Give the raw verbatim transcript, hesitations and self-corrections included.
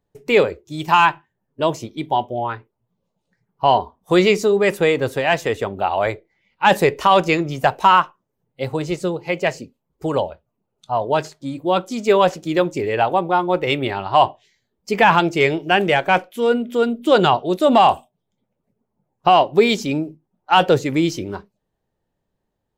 对的，其他拢是一般般的。吼、哦，分析师要找就找爱学上高的，爱找头前二十趴的分析师，迄才是普罗的。哦，我是其我至少我是其中一个啦，我毋讲我第一名啦吼。即个行情咱掠甲准准准哦，有准无？吼、哦， V 型啊，就是 V 型啦。